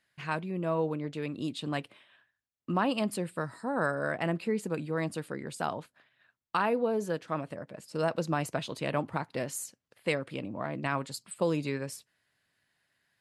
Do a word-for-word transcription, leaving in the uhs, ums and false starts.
How do you know when you're doing each? And like my answer for her, and I'm curious about your answer for yourself. I was a trauma therapist, so that was my specialty. I don't practice therapy anymore. I now just fully do this